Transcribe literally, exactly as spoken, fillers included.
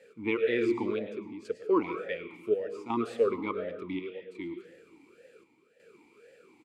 there is going to be support, I think, for some sort of government to be able to